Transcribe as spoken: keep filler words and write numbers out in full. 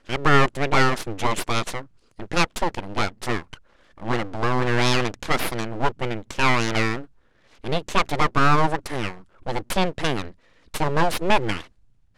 I'm about three dollars from Joe Spencer, and Pop took it and got drunk. I went blowing around and cussing and whooping and carrying on, and he kept it up all over town with a tin pan till most midnight.